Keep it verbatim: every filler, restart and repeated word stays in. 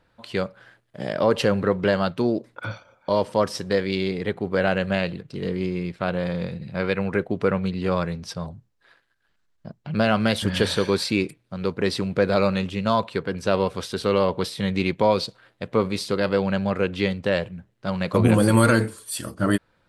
occhio, eh, o c'è un problema tu, o forse devi recuperare meglio, ti devi fare, avere un recupero migliore, insomma. Almeno a me è successo Eh, così, quando ho preso un pedalone nel ginocchio, pensavo fosse solo questione di riposo e poi ho visto che avevo un'emorragia interna da vabbè, ma un'ecografia. l'emorragia, sì, ho capito.